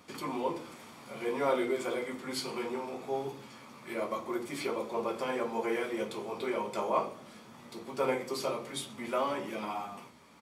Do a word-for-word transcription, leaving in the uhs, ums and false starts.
tout le monde. Réunion à l'église, avec plus réunion moko, il y a un collectif, il y a un combattant, il y a Montréal, il y a Toronto, il y a Ottawa. Tout le monde a plus bilan, il y a